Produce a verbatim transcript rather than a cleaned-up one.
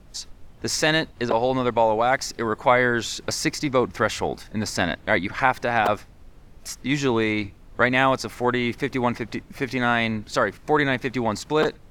The Senate is a whole nother ball of wax. It requires a sixty vote threshold in the Senate. All right, you have to have, usually, right now it's a forty, fifty-one, fifty, fifty-nine, sorry, forty-nine fifty-one split.